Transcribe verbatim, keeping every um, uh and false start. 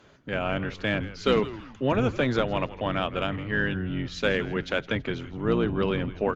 Yeah, I understand. So one of the things I want to point out that I'm hearing you say, which I think is really, really important.